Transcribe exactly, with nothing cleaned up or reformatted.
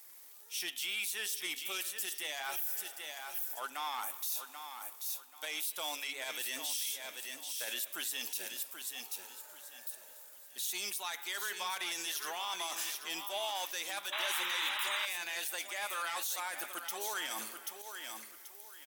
Should Jesus be put to death or not, based on the evidence that is presented? It seems like everybody in this drama involved, they have a designated plan as they gather outside the Praetorium.